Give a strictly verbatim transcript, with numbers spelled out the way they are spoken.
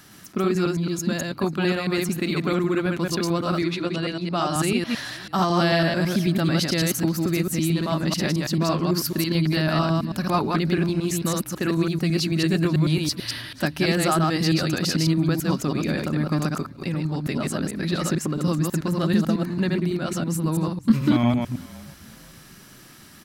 provizorní, že jsme koupili jenom věci, které opravdu budeme potřebovat a využívat na denní bázi, ale chybí tam ještě spoustu věcí, nemáme ještě ani třeba lusky někde a taková úplně první místnost, kterou vidíte, když vyjdete dovnitř, tak je zádveří a to ještě není vůbec hotový a je tam jako tak jenom mobilní zaměst, takže asi podle toho byste poznali, že tam nebydlíme asi moc dlouho.